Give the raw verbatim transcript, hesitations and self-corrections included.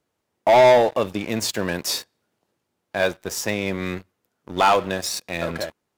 all of the instruments as the same loudness and okay.